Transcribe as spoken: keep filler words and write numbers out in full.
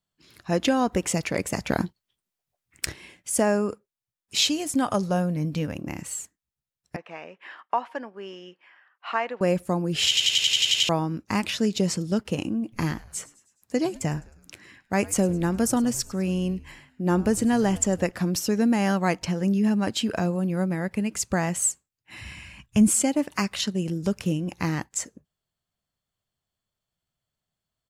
her job, et cetera, et cetera. So she is not alone in doing this. Okay. Often we hide away from, we sh- from actually just looking at the data, right? So numbers on a screen, numbers in a letter that comes through the mail, right? Telling you how much you owe on your American Express. Instead of actually looking at